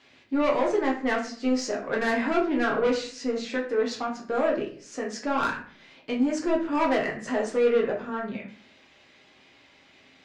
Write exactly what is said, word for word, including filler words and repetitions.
You are old enough now to do so, and I hope do not wish to shirk the responsibility, since God, in His good providence, has laid it upon you.